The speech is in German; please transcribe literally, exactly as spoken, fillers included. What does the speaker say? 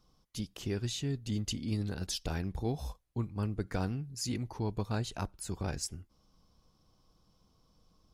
Die Kirche diente ihnen als Steinbruch und man begann, sie im Chorbereich abzureißen.